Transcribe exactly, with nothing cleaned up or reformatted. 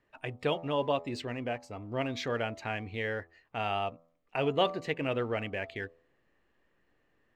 I don't know about these running backs. I'm running short on time here. Uh, I would love to take another running back here.